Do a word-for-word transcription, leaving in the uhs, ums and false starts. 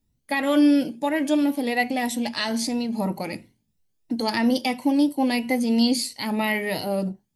কারণ পরের জন্য ফেলে রাখলে আসলে আলসেমি ভর করে। তো আমি এখনই কোনো একটা জিনিস আমার